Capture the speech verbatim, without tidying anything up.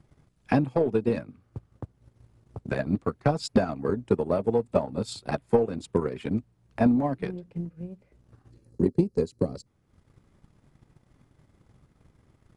and hold it in. Then percuss downward to the level of dullness at full inspiration and mark it. You can breathe. Repeat this process.